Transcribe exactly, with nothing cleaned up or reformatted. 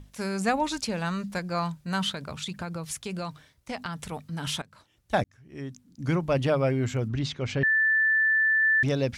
założycielem tego naszego chicagowskiego teatru naszego. Tak, Grupa działa już od blisko sześciu lat. Wiele